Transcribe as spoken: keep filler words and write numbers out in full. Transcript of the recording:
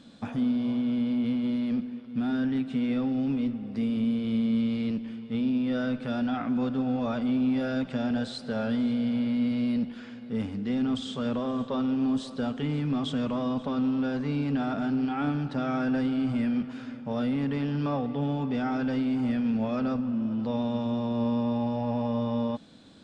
الرحيم مالك يوم الدين إياك نعبد وإياك نستعين اهدنا الصراط المستقيم صراط الذين أنعمت عليهم غير المغضوب عليهم ولا الضالين